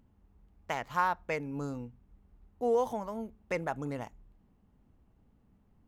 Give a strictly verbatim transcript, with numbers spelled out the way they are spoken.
แต่ถ้าเป็นมึงกูก็คงต้องเป็นแบบมึงนี่แหละ